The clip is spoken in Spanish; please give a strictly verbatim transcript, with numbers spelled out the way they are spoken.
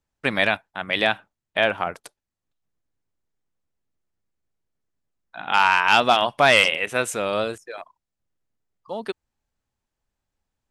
Primera, Amelia Earhart. Ah, vamos para esa, socio. ¿Cómo que?